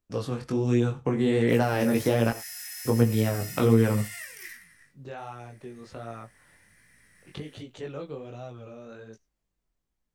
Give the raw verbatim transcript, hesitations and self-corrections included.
todos sus estudios porque era energía gratis, convenía al gobierno. Ya entiendo, o sea, qué, qué, qué loco, ¿verdad? ¿Verdad?